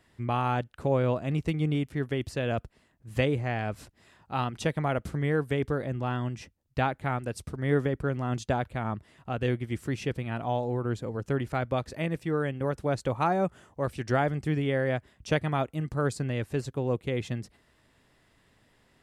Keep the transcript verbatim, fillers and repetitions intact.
mod, coil, anything you need for your vape setup, they have. Um, check them out at premier vapor and lounge dot com. That's premier vapor and lounge dot com. Uh, they will give you free shipping on all orders over thirty-five bucks. And if you're in Northwest Ohio or if you're driving through the area, check them out in person. They have physical locations.